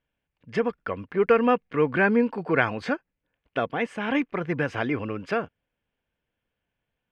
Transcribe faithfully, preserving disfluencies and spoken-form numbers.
जब कम्प्युटरमा प्रोग्रामिङको कुरा आउँछ, तपाईँ साह्रै प्रतिभाशाली हुनुहुन्छ।